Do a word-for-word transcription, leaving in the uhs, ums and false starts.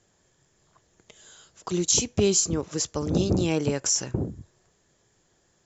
включи песню в исполнении алексы